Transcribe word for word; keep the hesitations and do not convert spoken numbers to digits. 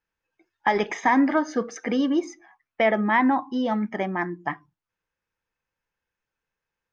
Aleksandro subskribis per mano iom tremanta.